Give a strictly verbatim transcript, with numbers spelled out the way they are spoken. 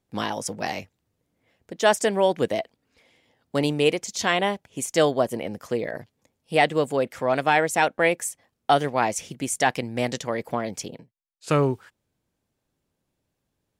miles away. But Justin rolled with it. When he made it to China, he still wasn't in the clear. He had to avoid coronavirus outbreaks. Otherwise, he'd be stuck in mandatory quarantine. So